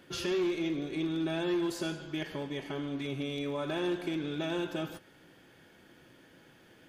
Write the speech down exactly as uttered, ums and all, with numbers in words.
شيء إلا يسبح بحمده ولكن لا تفقهون